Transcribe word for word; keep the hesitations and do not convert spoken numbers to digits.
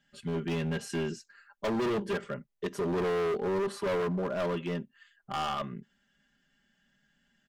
movie, and this is a little different. It's a little, a little slower, more elegant. Um,